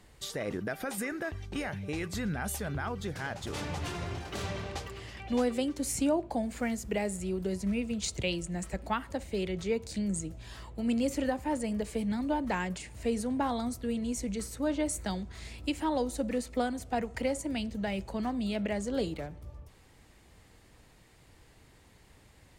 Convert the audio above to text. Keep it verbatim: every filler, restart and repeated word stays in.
Ministério da Fazenda e a Rede Nacional de Rádio. No evento C E O Conference Brasil dois mil e vinte e três, nesta quarta-feira, dia quinze, o ministro da Fazenda, Fernando Haddad, fez um balanço do início de sua gestão e falou sobre os planos para o crescimento da economia brasileira.